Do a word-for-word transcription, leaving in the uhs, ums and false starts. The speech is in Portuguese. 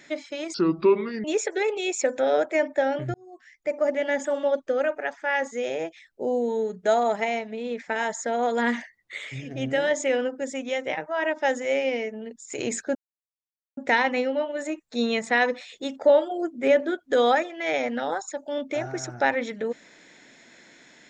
difícil. Eu tô no Início do início, eu tô tentando ter coordenação motora para fazer o dó, ré, mi, fá, sol, lá. Então, Uhum. assim, eu não consegui até agora fazer, n- se- escutar nenhuma musiquinha, sabe? E como o dedo dói, né? Nossa, com o tempo isso Ah, para de doer.